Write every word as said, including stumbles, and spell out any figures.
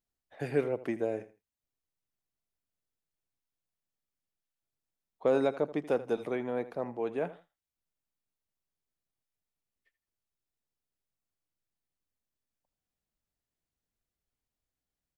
Rapidae. ¿Cuál es la capital del reino de Camboya?